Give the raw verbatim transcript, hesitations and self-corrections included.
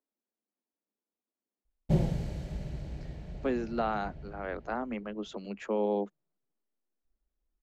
Pues la, la verdad, a mí me gustó mucho